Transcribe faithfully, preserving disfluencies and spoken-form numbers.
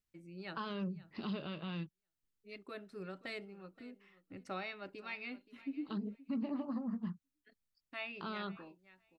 Cái gì nhỉ? ờ ờ ờ ờ Yên quên thử nó tên nhưng mà cứ chó em vào tim anh ấy. Hay nhạc Ờ, của